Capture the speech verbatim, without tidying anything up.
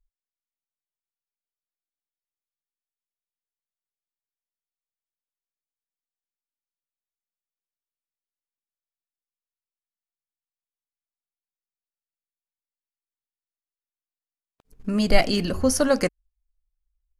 Mira, y lo- justo lo que